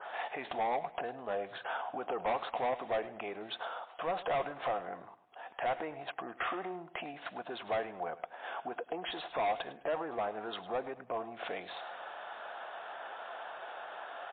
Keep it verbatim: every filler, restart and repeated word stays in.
His long, thin legs, with their boxcloth riding gaiters, thrust out in front of him, tapping his protruding teeth with his riding whip, with anxious thought in every line of his rugged, bony face.